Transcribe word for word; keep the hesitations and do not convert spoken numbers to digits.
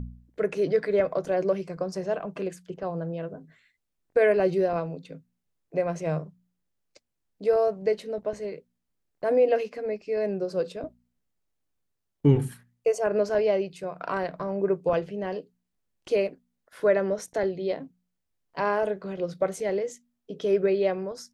porque yo quería otra vez lógica con César, aunque le explicaba una mierda, pero él ayudaba mucho, demasiado. Yo, de hecho, no pasé, a mi lógica me quedó en dos punto ocho. Uf, César nos había dicho a, a un grupo al final que fuéramos tal día a recoger los parciales y que ahí veíamos